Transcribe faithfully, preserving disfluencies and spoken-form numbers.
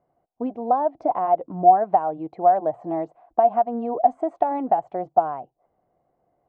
We'd love to add more value to our listeners by having you assist our investors buy.